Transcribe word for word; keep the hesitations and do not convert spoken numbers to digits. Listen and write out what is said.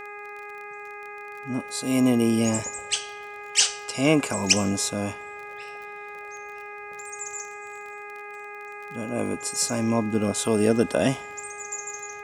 Not seeing any uh, tan coloured ones, so I don't know if it's the same mob that I saw the other day.